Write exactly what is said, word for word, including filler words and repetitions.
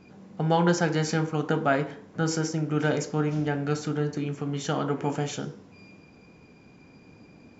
among the suggestion floated by nurses included exposing younger students to information on the profession